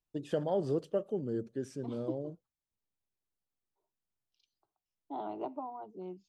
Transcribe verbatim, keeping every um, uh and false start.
Tem que chamar os outros para comer, porque senão. Não, mas é bom às vezes.